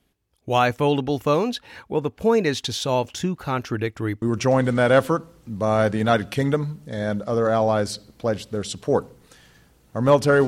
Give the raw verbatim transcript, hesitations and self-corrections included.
Why foldable phones? Well, the point is to solve two contradictory... We were joined in that effort by the United Kingdom, and other allies pledged their support. Our military